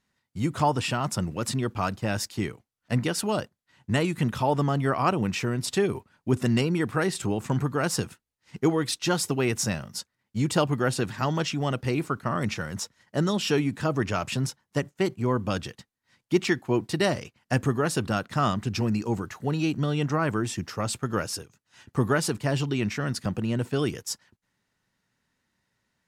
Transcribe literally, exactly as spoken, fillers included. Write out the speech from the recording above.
You call the shots on what's in your podcast queue. And guess what? Now you can call them on your auto insurance too with the Name Your Price tool from Progressive. It works just the way it sounds. You tell Progressive how much you want to pay for car insurance, and they'll show you coverage options that fit your budget. Get your quote today at Progressive dot com to join the over twenty-eight million drivers who trust Progressive. Progressive Casualty Insurance Company and Affiliates.